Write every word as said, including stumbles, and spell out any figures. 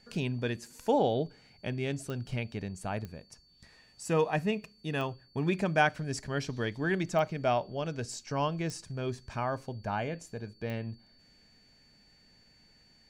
working, but it's full and the insulin can't get inside of it. So I think, you know, when we come back from this commercial break, we're going to be talking about one of the strongest, most powerful diets that have been